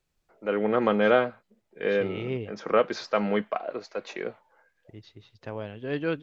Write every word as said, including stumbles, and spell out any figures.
de alguna manera en, Sí, en su rap y eso está muy padre, está chido. sí, sí, sí, está bueno. Yo, yo